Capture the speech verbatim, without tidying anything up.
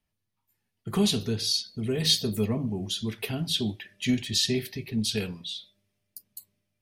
Because of this, the rest of the Rumbles were cancelled due to safety concerns.